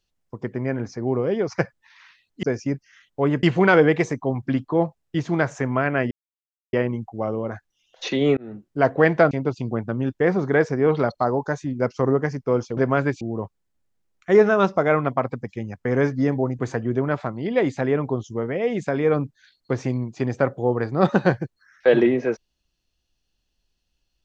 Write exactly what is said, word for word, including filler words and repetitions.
porque tenían el seguro de ellos. Y decir, oye, y fue una bebé que se complicó, hizo una semana ya, ya en incubadora. Sí. La cuenta ciento cincuenta mil pesos, gracias a Dios la pagó casi, la absorbió casi todo el seguro, además de seguro. Ellas nada más pagaron una parte pequeña, pero es bien bonito, pues ayudé a una familia y salieron con su bebé y salieron pues sin, sin estar pobres, ¿no? Felices.